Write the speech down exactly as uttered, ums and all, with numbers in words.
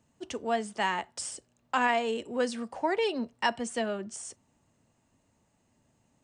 was that I was recording episodes